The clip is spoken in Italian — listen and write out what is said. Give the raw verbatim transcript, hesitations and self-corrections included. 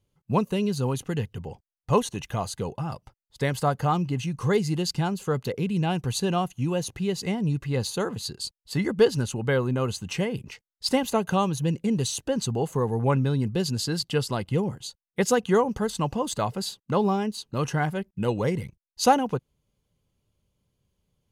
One thing is always predictable. Postage costs go up. Stamps dot com gives you crazy discounts for up to eighty-nine percent off U S P S and U P S services, so your business will barely notice the change. Stamps dot com has been indispensable for over one million businesses just like yours. It's like your own personal post office. No lines, no traffic, no waiting. Sign up with